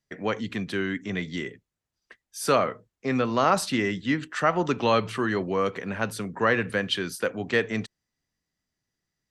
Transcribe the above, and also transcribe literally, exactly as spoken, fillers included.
what you can do in a year. So in the last year, you've traveled the globe through your work and had some great adventures that we'll get into